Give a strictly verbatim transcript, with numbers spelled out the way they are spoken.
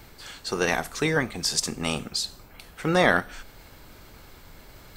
so they have clear and consistent names. From there,